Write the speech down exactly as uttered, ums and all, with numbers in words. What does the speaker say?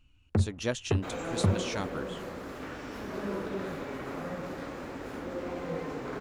Suggestion to Christmas shoppers.